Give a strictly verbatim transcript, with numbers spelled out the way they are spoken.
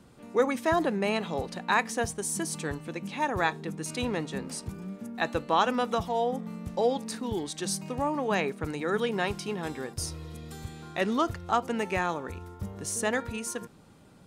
where we found a manhole to access the cistern for the cataract of the steam engines. At the bottom of the hole, old tools just thrown away from the early nineteen hundreds. And look up in the gallery, the centerpiece of